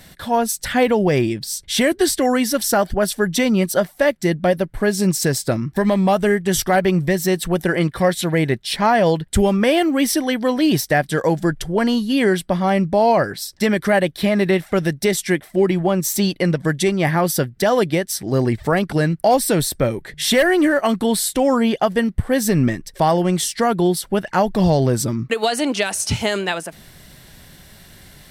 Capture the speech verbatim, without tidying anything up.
caused tidal waves, shared the stories of Southwest Virginians affected by the prison system, from a mother describing visits with her incarcerated child to a man recently released after over twenty years behind bars. Democratic candidate for the District forty-one seat in the Virginia House of Delegates, Lily Franklin, also spoke, sharing her uncle's story of imprisonment following struggles with alcoholism. It wasn't just him that was a